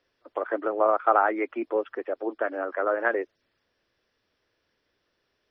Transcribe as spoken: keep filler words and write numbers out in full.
por ejemplo, en Guadalajara hay equipos que se apuntan en Alcalá de Henares